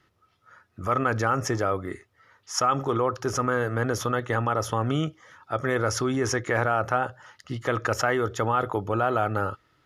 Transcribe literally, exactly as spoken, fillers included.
वरना जान से जाओगे। शाम को लौटते समय मैंने सुना कि हमारा स्वामी अपने रसोइये से कह रहा था कि कल कसाई और चमार को बुला लाना।